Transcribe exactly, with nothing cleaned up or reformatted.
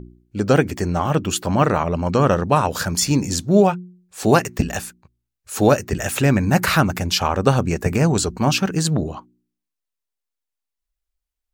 لدرجة إن عرضه استمر على مدار أربعة وخمسين أسبوع. في وقت الأف... في وقت الأفلام الناجحة ما كانش عرضها بيتجاوز اتناشر أسبوع.